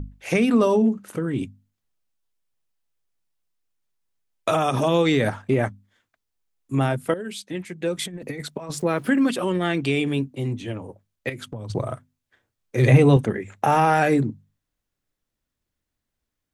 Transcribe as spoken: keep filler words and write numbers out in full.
Halo three. Uh, oh yeah, yeah. My first introduction to Xbox Live, pretty much online gaming in general. Xbox Live. Uh, Halo three. I